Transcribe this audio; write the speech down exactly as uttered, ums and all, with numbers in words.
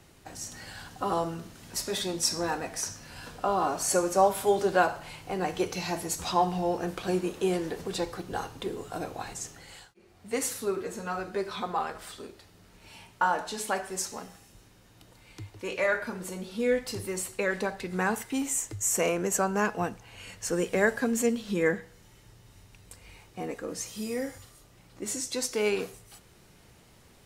um, especially in ceramics. Uh, so it's all folded up, and I get to have this palm hole and play the end, which I could not do otherwise. This flute is another big harmonic flute, uh, just like this one. The air comes in here to this air ducted mouthpiece, same as on that one. So the air comes in here, and it goes here. This is just a